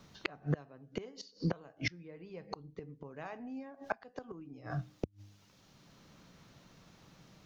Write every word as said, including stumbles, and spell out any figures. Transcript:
Capdavanters de la joieria contemporània a Catalunya.